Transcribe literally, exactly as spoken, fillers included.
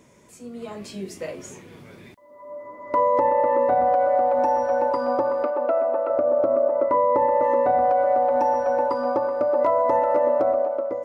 See me on Tuesdays.